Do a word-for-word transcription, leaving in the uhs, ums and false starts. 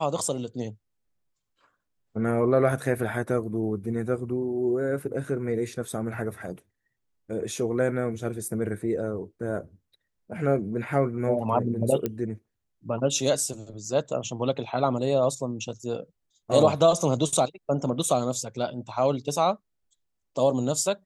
هتخسر الاثنين. انا والله الواحد خايف الحياة تاخده والدنيا تاخده، وفي الاخر ما يلاقيش نفسه عامل حاجة في حياته. آه، الشغلانة ومش عارف يستمر فيها وبتاع. احنا بنحاول يا نموت معلم بنزق بلاش، الدنيا. بلاش يأس بالذات، عشان بقول لك الحياه العمليه اصلا مش هت هي اه. لوحدها اصلا هتدوس عليك، فانت ما تدوس على نفسك، لا انت حاول تسعى تطور من نفسك.